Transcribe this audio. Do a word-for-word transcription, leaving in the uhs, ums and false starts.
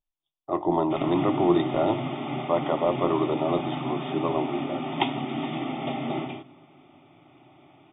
El comandament republicà va acabar per ordenar la dissolució de la unitat.